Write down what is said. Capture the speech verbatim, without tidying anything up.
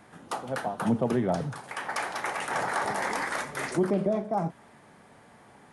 Muito obrigado. Gutenberg